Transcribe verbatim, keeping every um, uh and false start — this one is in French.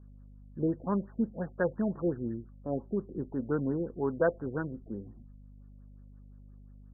Les trente-six prestations prévues ont toutes été données aux dates indiquées.